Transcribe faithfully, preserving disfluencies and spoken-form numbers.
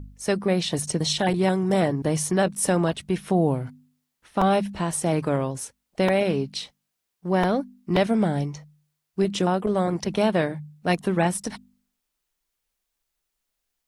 So gracious to the shy young men they snubbed so much before. Five passé girls, their age. Well, never mind. We'd jog along together, like the rest of